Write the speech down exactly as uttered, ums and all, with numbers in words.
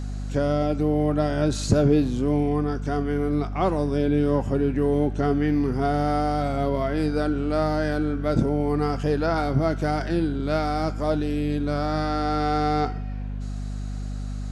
كادوا ليستفزونك من الأرض ليخرجوك منها وإذا لا يلبثون خلافك إلا قليلا.